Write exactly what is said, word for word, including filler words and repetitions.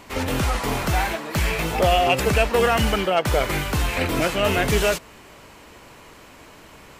तो आज का क्या प्रोग्राम बन रहा है आपका? मैं सुना महफिल रात